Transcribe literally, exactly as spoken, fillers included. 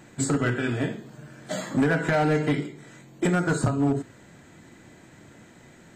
mister बैठे ने मेरा ख्याल है कि इन्हां ते सानू